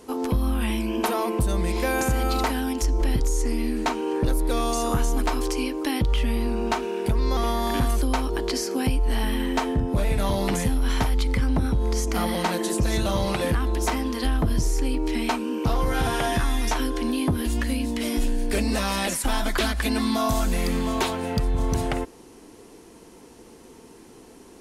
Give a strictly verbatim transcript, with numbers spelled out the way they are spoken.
We're boring. Talk to me, girl. Said you'd go into bed soon. Let's go. So I snuck off to your bedroom. Come on. And I thought I'd just wait there. Wait on me. Until I heard you come up the stairs. I won't let you stay lonely. And I pretended I was sleeping. Alright. And I was hoping you were creeping. Good night. It's five o'clock in the morning.